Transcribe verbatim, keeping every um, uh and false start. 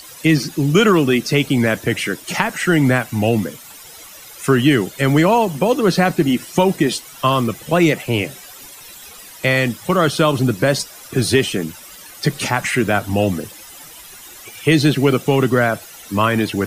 is literally taking that picture, capturing that moment for you. And we all, both of us have to be focused on the play at hand and put ourselves in the best position to capture that moment. His is with a photograph, mine is with